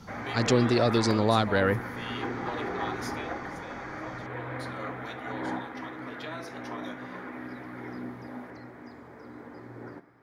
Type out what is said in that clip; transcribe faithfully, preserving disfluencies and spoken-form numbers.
I joined the others in the library.